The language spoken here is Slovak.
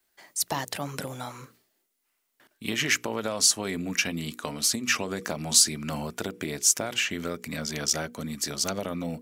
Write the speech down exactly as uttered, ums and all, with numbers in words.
s pátrom Brunom. Ježiš povedal svojim učeníkom: Syn človeka musí mnoho trpieť, starší veľkňazi a zákonníci ho zavrhnú,